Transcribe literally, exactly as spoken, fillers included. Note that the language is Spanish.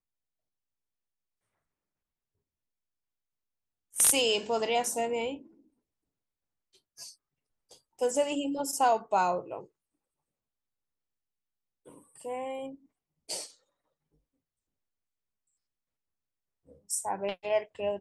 Sí, podría ser de ahí. Entonces dijimos Sao Paulo. Ok, saber qué